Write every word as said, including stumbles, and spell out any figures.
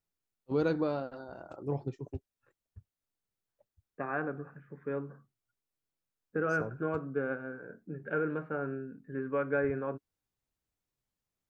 طب ايه رايك بقى نروح نشوفه؟ تعالى نروح نشوف يلا. ايه رأيك خلصان. نقعد آه، نتقابل مثلا الأسبوع الجاي نقعد.